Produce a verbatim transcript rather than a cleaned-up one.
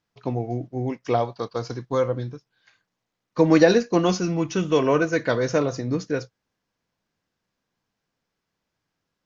como Gu- Google Cloud o todo ese tipo de herramientas, como ya les conoces muchos dolores de cabeza a las industrias,